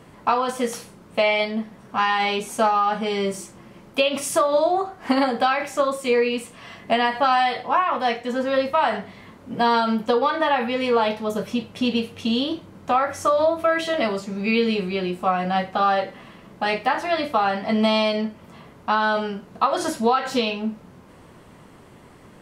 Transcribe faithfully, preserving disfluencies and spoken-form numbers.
I was his fan. I saw his Dank Soul, Dark Soul series, and I thought, wow, like this is really fun. Um, the one that I really liked was a P PvP Dark Soul version. It was really, really fun. I thought, like, that's really fun. And then um, I was just watching